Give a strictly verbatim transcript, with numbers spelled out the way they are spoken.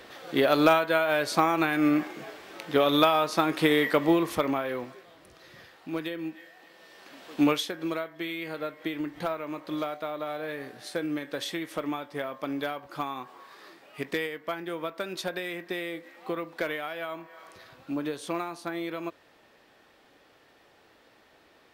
ये अल्लाह जा एहसान आहिनि जो अल्लाह असांखे क़बूल फरमायो। मुझे मुर्शिद मुरब्बी हज़रत पीर मिठा रहमतुल्लाह ताला अलैह सिंध में तशरीफ़ फरमा थिया पंजाब खां हिते पंहिंजो वतन छॾे हिते कुर्ब करे आया। मुझे सुहिणा साईं रहमत